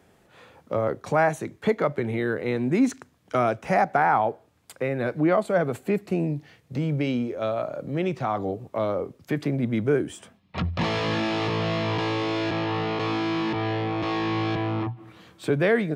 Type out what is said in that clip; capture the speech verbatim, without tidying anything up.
uh, classic pickup in here, and these uh, tap out. And uh, we also have a fifteen D B uh, mini toggle, uh, fifteen D B boost. So there you can